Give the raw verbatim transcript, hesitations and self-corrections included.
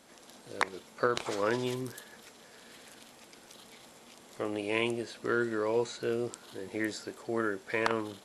uh, the purple onion from the Angus burger also, and here's the quarter pound